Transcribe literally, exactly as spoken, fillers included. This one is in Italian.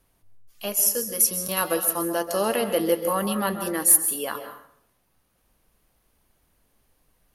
Esso designava il fondatore dell'eponima dinastia.